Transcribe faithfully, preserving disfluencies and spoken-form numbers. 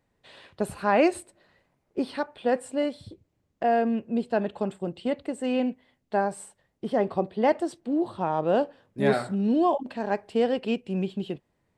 Das heißt, ich habe plötzlich, ähm, mich damit konfrontiert gesehen, dass ich ein komplettes Buch habe, wo es Ja. nur um Charaktere geht, die mich nicht interessieren.